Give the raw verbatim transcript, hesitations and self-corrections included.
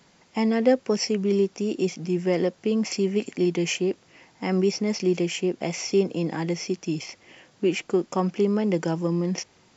another possibility is developing civic leadership and business leadership as seen in other cities which could complement the government's